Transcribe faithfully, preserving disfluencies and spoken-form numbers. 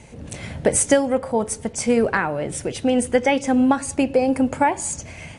but still records for two hours, which means the data must be being compressed.